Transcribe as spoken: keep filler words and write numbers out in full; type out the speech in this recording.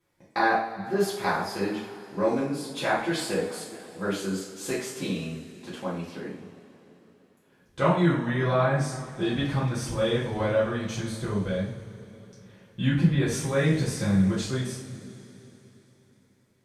at this passage, Romans chapter six, verses sixteen to twenty-three. Don't you realize that you become the slave of whatever you choose to obey? You can be a slave to sin, which leads